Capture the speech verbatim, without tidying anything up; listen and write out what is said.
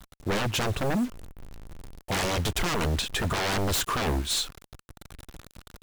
Well, gentlemen, are you determined to go on this cruise?